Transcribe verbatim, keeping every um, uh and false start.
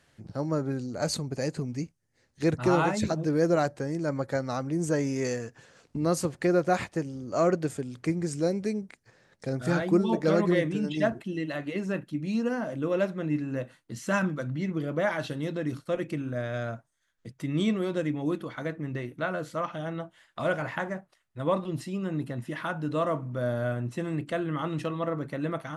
هما بالاسهم بتاعتهم دي. غير كده ما كانش حد ايوه. بيقدر على التانيين لما كانوا عاملين زي نصب كده تحت الارض في الكينجز لاندنج. كان فيها ايوه، كل وكانوا جماجم جايبين التنانين. شكل الاجهزه الكبيره، اللي هو لازم ال- السهم يبقى كبير بغباء عشان يقدر يخترق ال- التنين ويقدر يموته وحاجات من دي. لا لا الصراحه يعني اقول لك على حاجه، احنا برضو نسينا ان كان في حد ضرب، آه، نسينا نتكلم عنه، ان شاء الله مره بكلمك